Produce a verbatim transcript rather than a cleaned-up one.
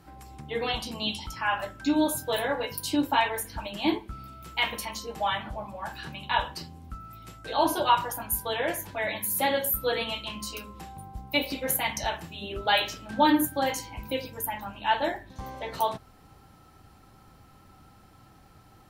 You're going to need to have a dual splitter with two fibers coming in and potentially one or more coming out. We also offer some splitters where instead of splitting it into fifty percent of the light in one split and fifty percent on the other, they're called